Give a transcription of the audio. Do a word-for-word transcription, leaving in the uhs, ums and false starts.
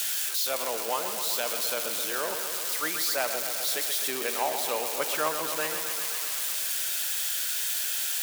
seven oh one, seven seven zero, three seven six two. And also, what's your uncle's name?